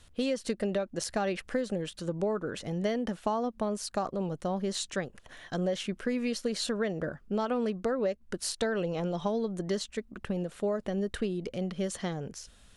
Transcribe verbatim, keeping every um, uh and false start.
He is to conduct the Scottish prisoners to the borders, and then to fall upon Scotland with all his strength, unless you previously surrender, not only Berwick, but Stirling and the whole of the district between the Forth and the Tweed into his hands.